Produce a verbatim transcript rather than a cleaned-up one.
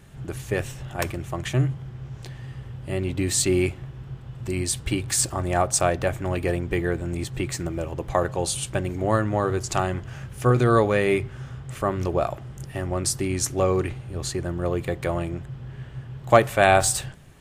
the fifth eigenfunction. And you do see these peaks on the outside definitely getting bigger than these peaks in the middle. The particle's spending more and more of its time further away from the well. And once these load, you'll see them really get going quite fast.